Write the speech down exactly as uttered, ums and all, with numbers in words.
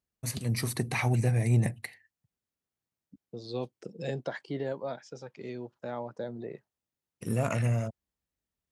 مثلًا شُفت التحوّل ده بعينك. بالضبط، أنت احكِ لي هيبقى إحساسك إيه وبتاع وهتعمل إيه؟ لأ أنا